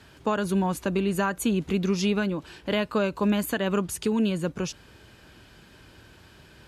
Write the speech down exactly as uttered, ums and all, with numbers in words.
Sporazuma o stabilizaciji i pridruživanju, rekao je komesar Evropske unije za proširenje